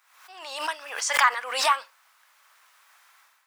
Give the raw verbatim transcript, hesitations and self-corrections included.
พรุ่งนี้มันมาอยู่ราชการนะรู้หรือยัง